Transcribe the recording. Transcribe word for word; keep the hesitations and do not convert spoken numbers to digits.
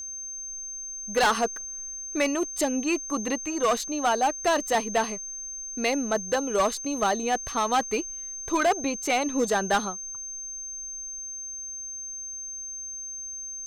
ਗ੍ਰਾਹਕ, "ਮੈਨੂੰ ਚੰਗੀ ਕੁਦਰਤੀ ਰੋਸ਼ਨੀ ਵਾਲਾ ਘਰ ਚਾਹੀਦਾ ਹੈ, ਮੈਂ ਮੱਧਮ ਰੋਸ਼ਨੀ ਵਾਲੀਆਂ ਥਾਵਾਂ 'ਤੇ ਥੋੜ੍ਹਾ ਬੇਚੈਨ ਹੋ ਜਾਂਦਾ ਹਾਂ।"